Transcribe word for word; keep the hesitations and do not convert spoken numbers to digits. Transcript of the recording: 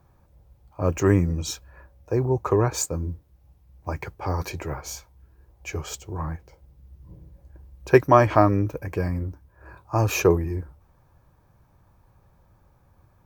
Our dreams, they will caress them like a party dress, just right. Take my hand again, I'll show you.